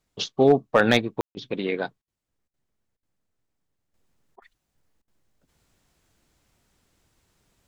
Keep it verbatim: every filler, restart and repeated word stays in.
उसको पढ़ने की कोशिश करिएगा।